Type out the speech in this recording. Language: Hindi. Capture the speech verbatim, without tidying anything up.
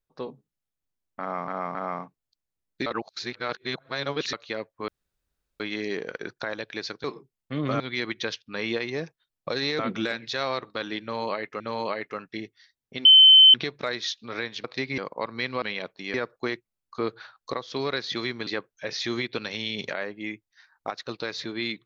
तो हाँ हाँ हाँ। शाहरुख जी का एक मैंने नोवेल कि आप ये काइलैक ले सकते हो, हम्म हम्म। क्योंकि अभी जस्ट नई आई है। और ये ग्लेंजा और बेलिनो आई ट्वेंटी, इनके प्राइस रेंज बताइए कि, और मेन वन नहीं आती है आपको एक क्रॉसओवर एसयूवी मिल जाए। एसयूवी तो नहीं आएगी आजकल, तो एसयूवी